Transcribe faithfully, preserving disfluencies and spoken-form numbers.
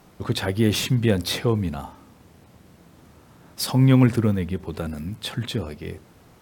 그 자기의 신비한 체험이나 성령을 드러내기보다는 철저하게